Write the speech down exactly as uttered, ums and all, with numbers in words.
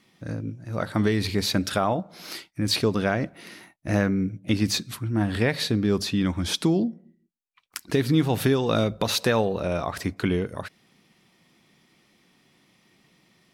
um, heel erg aanwezig is centraal in het schilderij. Um, en je ziet volgens mij rechts in beeld zie je nog een stoel. Het heeft in ieder geval veel uh, pastelachtige kleur.